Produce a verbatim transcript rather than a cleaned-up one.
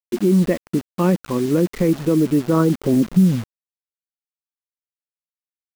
The indexed icon located on the design point here.